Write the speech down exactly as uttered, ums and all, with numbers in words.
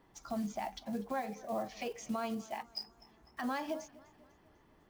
concept of a growth or a fixed mindset. And I have